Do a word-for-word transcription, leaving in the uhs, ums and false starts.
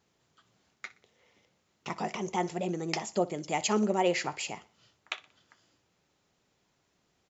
Какой контент временно недоступен? Ты о чем говоришь вообще?